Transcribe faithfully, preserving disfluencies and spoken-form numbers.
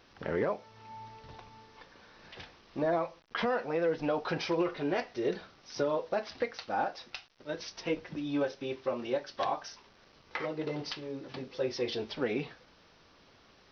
There we go. Now, currently there is no controller connected, so let's fix that. Let's take the U S B from the Xbox, plug it into the PlayStation three,